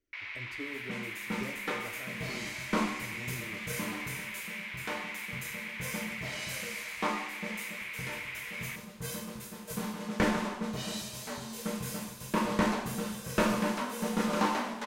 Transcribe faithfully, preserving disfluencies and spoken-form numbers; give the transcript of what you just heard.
until the death of the high priest and then the return.